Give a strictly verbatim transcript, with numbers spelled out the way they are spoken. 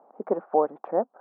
He could afford a trip.